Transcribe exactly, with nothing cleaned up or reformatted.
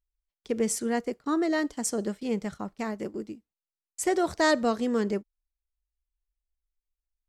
که به صورت کاملا تصادفی انتخاب کرده بودی. سه دختر باقی مانده بود.